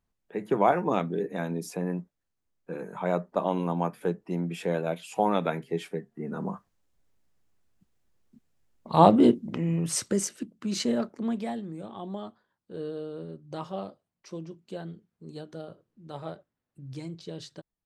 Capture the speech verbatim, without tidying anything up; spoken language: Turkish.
Peki var mı abi yani senin e, hayatta anlam atfettiğin bir şeyler sonradan keşfettiğin ama? Abi ım, spesifik bir şey aklıma gelmiyor ama e, daha çocukken ya da daha genç yaşta